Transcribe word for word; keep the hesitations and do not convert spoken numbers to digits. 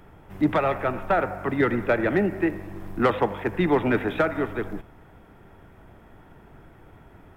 y para alcanzar prioritariamente los objetivos necesarios de justicia.